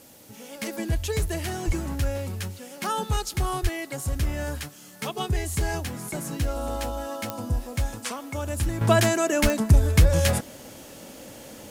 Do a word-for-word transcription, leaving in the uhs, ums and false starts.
Even the trees they held you away. How much more made us in here? Papa may say what's us yo. Some go to sleep but they know they wake up.